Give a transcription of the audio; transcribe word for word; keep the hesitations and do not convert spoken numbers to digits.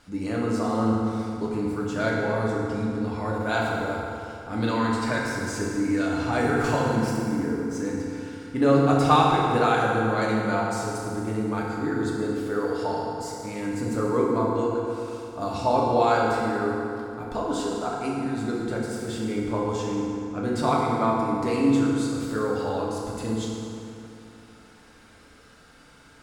the Amazon, looking for jaguars, or deep in the heart of Africa. I'm in Orange, Texas at the uh, Higher Calling Studios. And, you know, a topic that I have been writing about since the beginning of my career has been feral hogs. And since I wrote my book, uh, Hog Wild here, I published it about eight years ago through Texas Fish and Game Publishing. I've been talking about the dangers of feral hogs, potentially